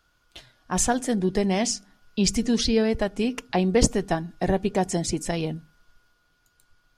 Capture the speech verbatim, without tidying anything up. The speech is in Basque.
Azaltzen dutenez, instituzioetatik hainbestetan errepikatzen zitzaien.